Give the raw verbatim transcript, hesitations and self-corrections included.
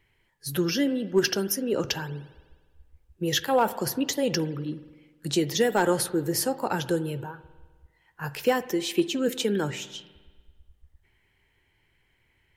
z dużymi, błyszczącymi oczami. Mieszkała w kosmicznej dżungli, gdzie drzewa rosły wysoko aż do nieba, a kwiaty świeciły w ciemności.